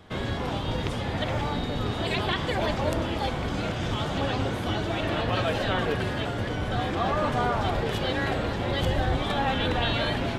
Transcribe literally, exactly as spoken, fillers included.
What have I started?